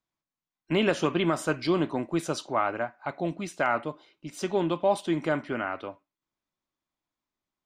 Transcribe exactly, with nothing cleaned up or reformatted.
Nella sua prima stagione con questa squadra ha conquistato il secondo posto in campionato.